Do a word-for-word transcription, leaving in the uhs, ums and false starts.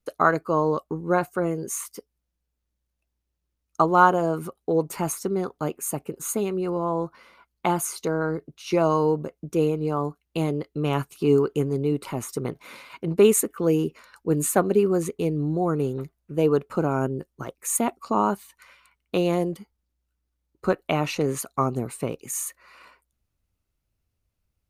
the article referenced a lot of Old Testament, like Second Samuel, Esther, Job, Daniel, and Matthew in the New Testament. And basically, when somebody was in mourning, they would put on like sackcloth and put ashes on their face.